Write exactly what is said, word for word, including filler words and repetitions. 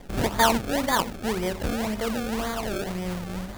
แต่ตอนที่แบบอยู่เรียนมันก็ดีมากเลย